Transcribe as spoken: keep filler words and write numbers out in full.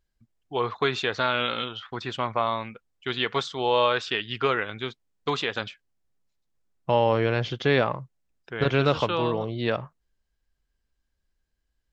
我会写上夫妻双方的，就是也不说写一个人，就都写上去。哦，原来是这样，那对，就是真的很不容说易啊。